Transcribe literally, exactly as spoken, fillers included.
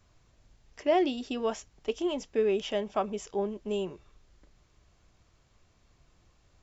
clearly he was taking inspiration from his own name